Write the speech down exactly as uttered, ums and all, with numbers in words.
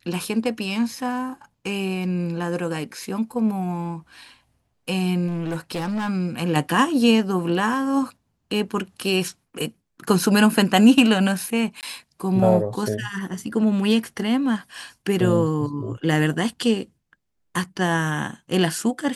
la gente piensa en la drogadicción como en los que andan en la calle doblados eh, porque es- eh, consumieron fentanilo, no sé, como Claro, cosas sí. así como muy extremas, Sí, sí, sí. pero la verdad es que hasta el azúcar